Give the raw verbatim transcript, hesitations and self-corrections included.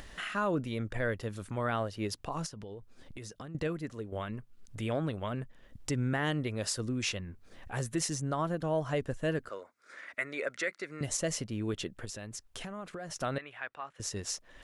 How the imperative of morality is possible is undoubtedly one, the only one, demanding a solution, as this is not at all hypothetical, and the objective necessity which it presents cannot rest on any hypothesis,